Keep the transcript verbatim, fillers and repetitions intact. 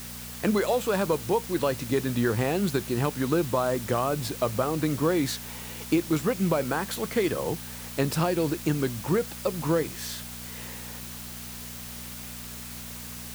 And we also have a book we'd like to get into your hands that can help you live by God's abounding grace. It was written by Max Lucado, entitled In the Grip of Grace.